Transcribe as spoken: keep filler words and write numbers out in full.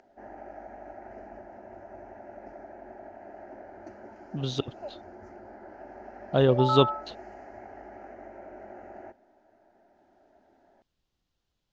بالظبط. ايوه بالظبط.